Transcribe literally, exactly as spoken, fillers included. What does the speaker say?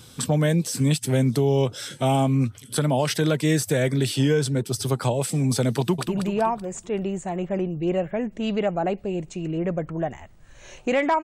Moment, nicht? Wenn du ähm, zu einem Aussteller gehst, der eigentlich hier ist, um etwas zu verkaufen, um seine Produkte... India west Indies அணிகளின் வீரர்கள் தீவிர வலைப்பயிற்சியில் ஈடுபட்டுள்ளனர். இரண்டாம்